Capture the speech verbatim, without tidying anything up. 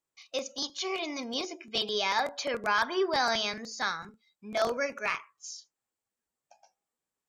is featured in the music video to Robbie Williams' song "No Regrets".